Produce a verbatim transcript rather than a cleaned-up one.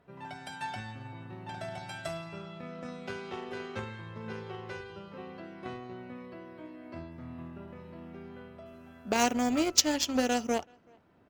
برنامه چشم به راه را